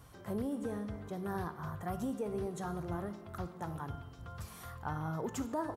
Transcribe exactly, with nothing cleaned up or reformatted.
комедия жана трагедия деген жанрлары калыптанган. Учурда